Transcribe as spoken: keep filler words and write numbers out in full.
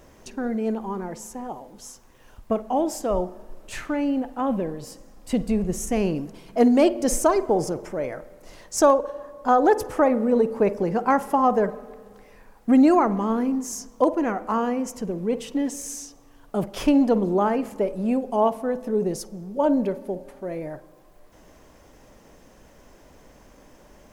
turn in on ourselves, but also train others to do the same and make disciples of prayer. So uh, let's pray really quickly. Our Father, renew our minds, open our eyes to the richness of kingdom life that you offer through this wonderful prayer.